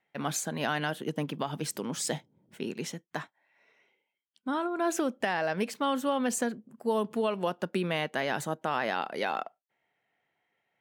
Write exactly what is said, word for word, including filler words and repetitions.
niin aina on jotenkin vahvistunut se fiilis, että mä haluan asua täällä. Miksi mä oon Suomessa, kun on puoli vuotta pimeätä ja sataa ja, ja